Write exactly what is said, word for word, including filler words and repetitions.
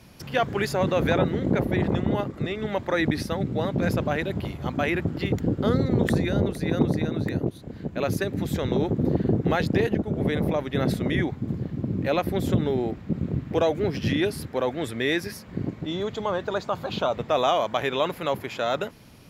Que a Polícia Rodoviária nunca fez nenhuma, nenhuma proibição quanto a essa barreira aqui. Uma barreira de anos e anos e anos e anos e anos. Ela sempre funcionou, mas desde que o governo Flávio Dino assumiu, ela funcionou por alguns dias, por alguns meses, e ultimamente ela está fechada. Está lá, ó, a barreira lá no final fechada.